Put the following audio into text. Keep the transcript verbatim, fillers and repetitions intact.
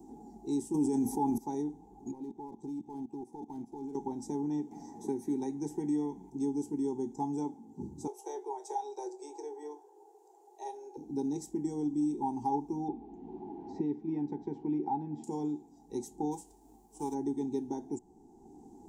Asus Zenfone five Lollipop three point two four point forty point seven eight. So if you like this video, give this video a big thumbs up, subscribe to my channel, that's Geek Review, and the next video will be on how to safely and successfully uninstall Xposed so that you can get back to